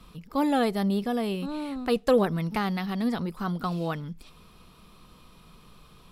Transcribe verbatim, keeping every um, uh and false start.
ก็เลยตอนนี้ก็เลยไปตรวจเหมือนกันนะคะเนื่องจากมีความกังวล